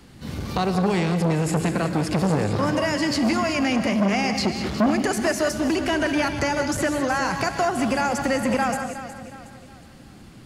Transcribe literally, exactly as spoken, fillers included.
Para os goianos mesmo, essas temperaturas que fizeram. André, a gente viu aí na internet muitas pessoas publicando ali a tela do celular, quatorze graus, treze graus.